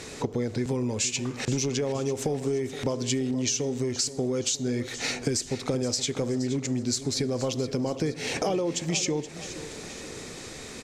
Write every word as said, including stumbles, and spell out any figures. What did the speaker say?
pojętej wolności. Dużo działań ofowych, bardziej niszowych, społecznych, spotkania z ciekawymi ludźmi, dyskusje na ważne tematy, ale oczywiście od